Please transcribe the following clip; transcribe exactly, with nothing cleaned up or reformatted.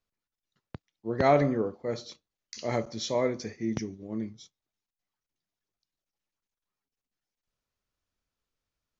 Regarding your request, I have decided to heed your warnings.